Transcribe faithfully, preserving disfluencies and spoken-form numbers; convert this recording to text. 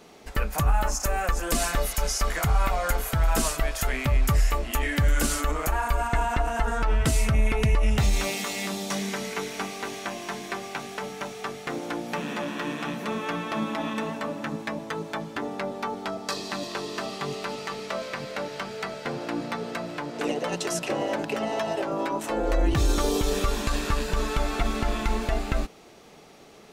The past has left a scar, a frown between you and me. And I just can't get over you.